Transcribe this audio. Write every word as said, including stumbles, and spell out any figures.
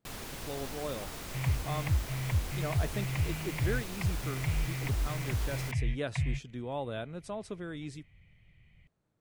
the flow of oil. Um, you know, I think it, it's very easy for people to pound their chest and say, yes, we should do all that. And it's also very easy